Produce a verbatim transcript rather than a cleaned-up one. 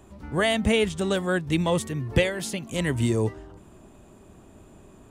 Rampage delivered the most embarrassing interview